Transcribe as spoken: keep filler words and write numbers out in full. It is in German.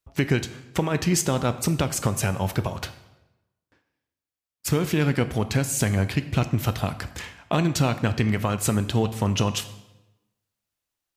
Wickelt, vom I T-Startup zum DAX-Konzern aufgebaut. Zwölfjähriger Protestsänger kriegt Plattenvertrag. Einen Tag nach dem gewaltsamen Tod von George